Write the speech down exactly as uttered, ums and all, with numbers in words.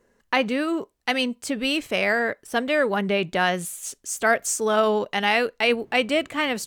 I do. I mean, to be fair, Someday or One Day does start slow. And I, I, I did kind of